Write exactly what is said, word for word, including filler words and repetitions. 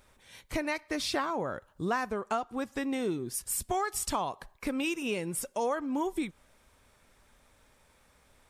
Connect the Shower, lather up with the news, sports talk, comedians, or movie